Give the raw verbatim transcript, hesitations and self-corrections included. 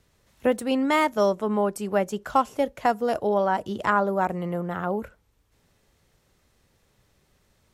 Rydw i'n meddwl fy mod i wedi colli'r cyfle ola i alw arnyn nhw nawr.